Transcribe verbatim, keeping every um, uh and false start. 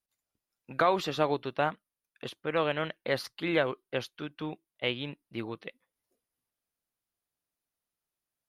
Gauss ezagututa, espero genuen ezkila estutu egin digute.